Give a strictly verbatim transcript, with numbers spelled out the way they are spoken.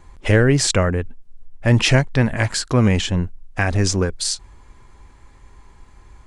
Harry started and checked an exclamation at his lips.